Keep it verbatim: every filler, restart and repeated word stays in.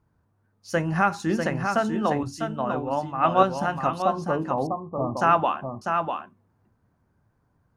乘客選乘新路線來往馬鞍山及深水埗、長沙灣、沙灣